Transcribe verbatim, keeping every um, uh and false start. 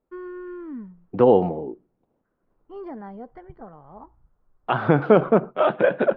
うーん。どう思う？いいんじゃない？やってみたら？あ